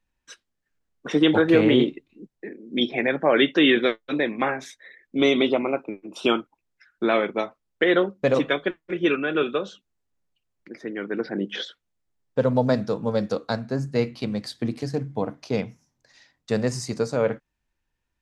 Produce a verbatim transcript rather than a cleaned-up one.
Ese siempre ha Ok, sido mi, mi género favorito y es donde más me, me llama la atención, la verdad. Pero si pero, tengo que elegir uno de los dos, El Señor de los Anillos. pero momento, momento, antes de que me expliques el por qué, yo necesito saber